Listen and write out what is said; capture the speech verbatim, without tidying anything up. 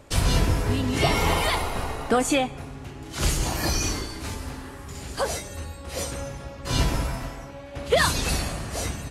多谢。